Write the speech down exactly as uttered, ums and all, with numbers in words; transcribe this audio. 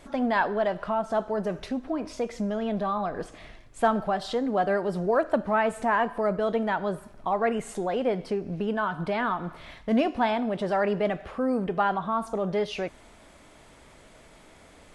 something that would have cost upwards of two point six million dollars. Some questioned whether it was worth the price tag for a building that was already slated to be knocked down. The new plan, which has already been approved by the hospital district,